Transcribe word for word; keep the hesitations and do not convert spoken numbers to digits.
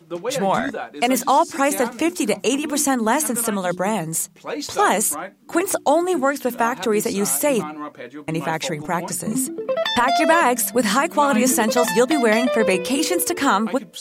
more. And is all priced at fifty to eighty percent less than similar brands. Plus, Quince only works with factories that use safe manufacturing practices. Pack your bags with high-quality essentials you'll be wearing for vacations to come with